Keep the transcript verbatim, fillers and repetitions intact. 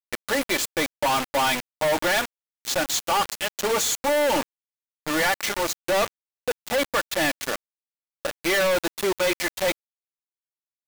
The previous big bond buying program sent stocks into a swoon. The reaction was dubbed the taper tantrum. But here are the two major takeaways